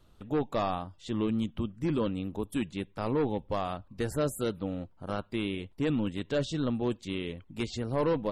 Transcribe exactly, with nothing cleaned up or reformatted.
Goka Shiloni to Diloning go to Talogopa, Desasa don Rate, Tenuji Tashilamboche, Geshilhoroba.